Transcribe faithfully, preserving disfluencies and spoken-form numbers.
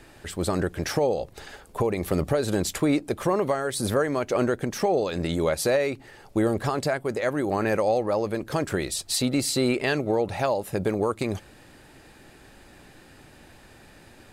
was under control. Quoting from the president's tweet, "The coronavirus is very much under control in the U S A. We are in contact with everyone at all relevant countries. C D C and World Health have been working